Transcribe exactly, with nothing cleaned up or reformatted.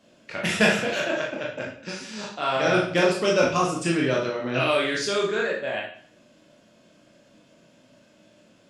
Okay. uh, gotta, gotta spread that positivity out there, man. Oh, you're so good at that.